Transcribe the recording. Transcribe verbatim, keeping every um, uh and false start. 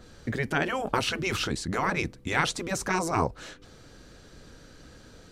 Секретарю, ошибившись, говорит: «Я ж тебе сказал».